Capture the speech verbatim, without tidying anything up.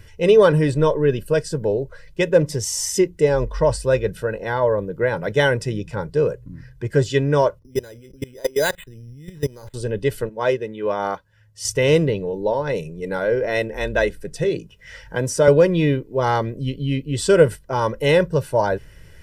Anyone who's not really flexible, get them to sit down cross-legged for an hour on the ground. I guarantee you can't do it mm. because you're not, you know, you, you're actually using muscles in a different way than you are standing or lying, you know, and, and they fatigue. And so when you, um, you, you, you sort of um, amplify